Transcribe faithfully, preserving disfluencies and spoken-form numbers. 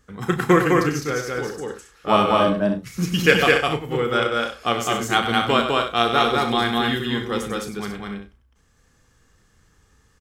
according to Sky Sports. One uh, men. Yeah, yeah, before that, that obviously didn't happen. But, but uh, that, uh, that was mine for you. You were impressed and disappointed.